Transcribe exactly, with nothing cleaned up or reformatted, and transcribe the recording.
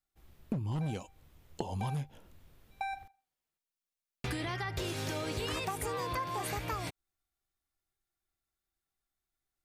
間宮あまね。蔵がきっといいさ。私にとって世界